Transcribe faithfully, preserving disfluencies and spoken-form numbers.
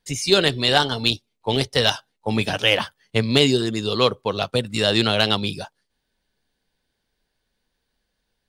decisiones me dan a mí con esta edad, con mi carrera, en medio de mi dolor por la pérdida de una gran amiga?